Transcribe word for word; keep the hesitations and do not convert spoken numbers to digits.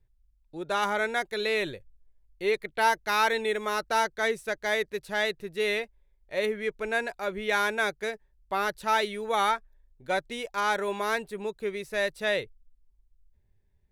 उदाहरणक लेल, एक टा कार निर्माता कहि सकैत छथि जे एहि विपणन अभियानक पाछाँ युवा, गति आ रोमाञ्च मुख्य विषय छै।